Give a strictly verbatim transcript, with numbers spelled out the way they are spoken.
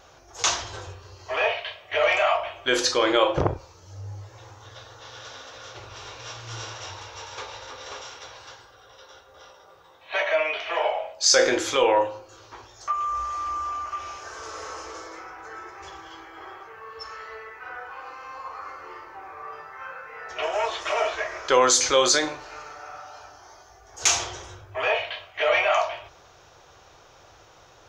Lift going up. Lift's going up. Second floor. Second floor. Doors closing. Doors closing.